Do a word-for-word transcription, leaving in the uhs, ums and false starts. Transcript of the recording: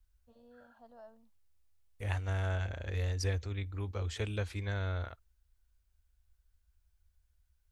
ايه حلو قوي. احنا يعني زي ما تقولي جروب او شله فينا